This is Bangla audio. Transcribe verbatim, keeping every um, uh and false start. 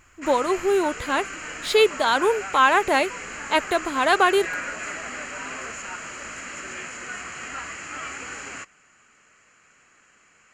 বড় হয়ে ওঠার সেই দারুণ পাড়াটায় একটা ভাড়া বাড়ির